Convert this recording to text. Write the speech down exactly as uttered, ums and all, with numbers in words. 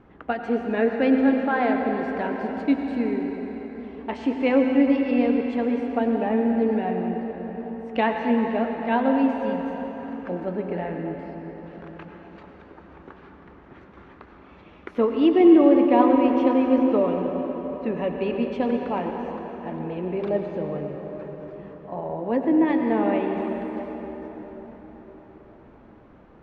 But his mouth went on fire when he started to chew. As she fell through the air, the chili spun round and round, scattering Galloway seeds over the ground. So even though the Galloway chili was gone, through her baby chili plants, her memory lives on. Oh, wasn't that nice?